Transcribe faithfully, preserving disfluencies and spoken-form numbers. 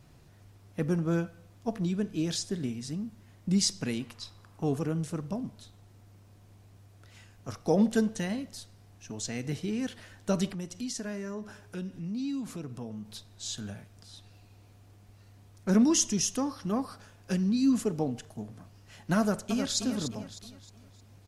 hebben we opnieuw een eerste lezing die spreekt over een verbond. Er komt een tijd, zo zei de Heer, dat ik met Israël een nieuw verbond sluit. Er moest dus toch nog een nieuw verbond komen, na dat eerste verbond.